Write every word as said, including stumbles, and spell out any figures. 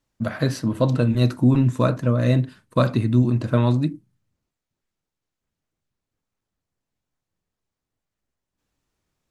بحس بفضل ان هي تكون في وقت روقان، في وقت هدوء، انت فاهم قصدي؟